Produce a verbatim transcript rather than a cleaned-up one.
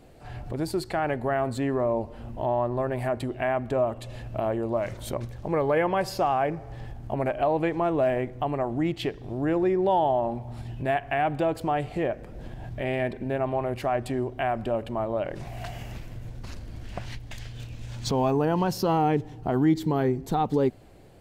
But this is kind of ground zero on learning how to abduct uh, your leg. So I'm going to lay on my side. I'm going to elevate my leg. I'm going to reach it really long, and that abducts my hip. And then I'm going to try to abduct my leg. So I lay on my side. I reach my top leg.